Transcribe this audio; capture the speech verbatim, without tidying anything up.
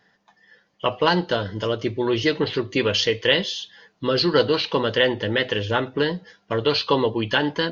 La planta de la tipologia constructiva C tres mesura dos coma trenta metres d'ample per dos coma vuitanta